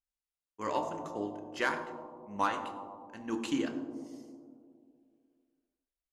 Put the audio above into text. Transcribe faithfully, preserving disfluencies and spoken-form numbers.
were often called Jack, Mike, and Nokia.